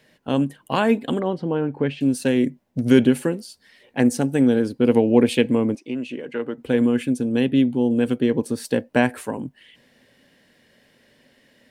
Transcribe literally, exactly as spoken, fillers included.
Um, I, I'm going to answer my own question and say the difference, and something that is a bit of a watershed moment in G I. Joburg Play Motions, and maybe we'll never be able to step back from,